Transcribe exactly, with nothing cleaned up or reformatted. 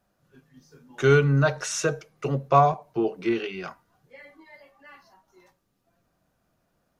Que n'accepte-t-on pas pour guérir?